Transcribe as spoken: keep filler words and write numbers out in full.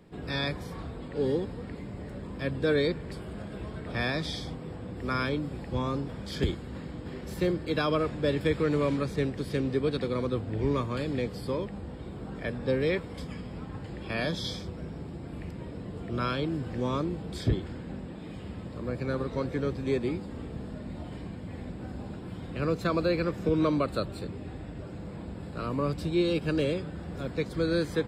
X O at the rate hash nine one three same এটা আবার verify করে নেব আমরা সেম টু সেম দেব যাতে করে আমাদের ভুল না হয় nexo at the rate hash nine one three আমরা এখানে আবার কন্টিনিউতে দিয়ে দিই এখন হচ্ছে আমাদের এখানে ফোন নাম্বার চাচ্ছে আর আমরা হচ্ছে কি এখানে টেক্সট মেসেজ সেট